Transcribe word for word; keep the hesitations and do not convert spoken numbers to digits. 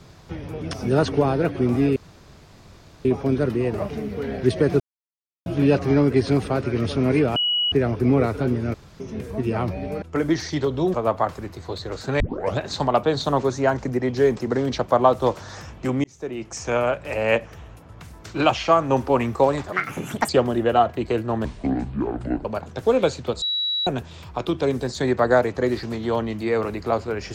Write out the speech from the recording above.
della squadra, quindi può andare bene rispetto a tutti gli altri nomi che si sono fatti che non sono arrivati. Speriamo che Morata almeno vediamo. Plebiscito dunque da parte dei tifosi rossoneri, insomma la pensano così anche i dirigenti. Ibrahimovic ha parlato di un mister X e lasciando un po' un'incognita possiamo rivelarvi che il nome è Qual è la situazione? Ha tutta l'intenzione di pagare i tredici milioni di euro di clausola rescissoria